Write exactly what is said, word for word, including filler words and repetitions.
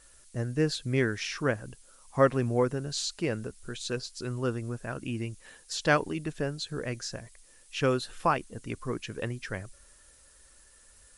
and this mere shred, hardly more than a skin that persists in living without eating, stoutly defends her egg sac, shows fight at the approach of any tramp.